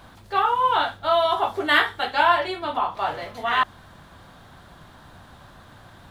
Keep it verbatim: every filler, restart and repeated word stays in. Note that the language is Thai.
ก็เออขอบคุณนะแต่ก็รีบมาบอกก่อนเลยเพราะว่า